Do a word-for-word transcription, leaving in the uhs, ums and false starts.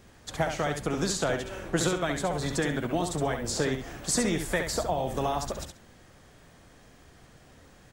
Cash rates, but at this stage, Reserve Bank's obviously deemed that it wants to wait and see to see the effects of the last